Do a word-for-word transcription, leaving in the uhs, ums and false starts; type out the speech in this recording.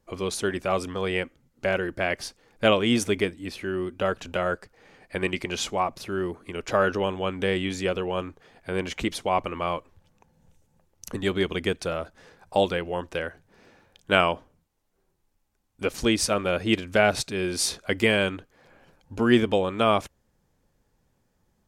of those thirty thousand milliamp battery packs. That'll easily get you through dark to dark, and then you can just swap through, you know, charge one one day, use the other one, and then just keep swapping them out. And you'll be able to get uh, all-day warmth there. Now, the fleece on the heated vest is, again, breathable enough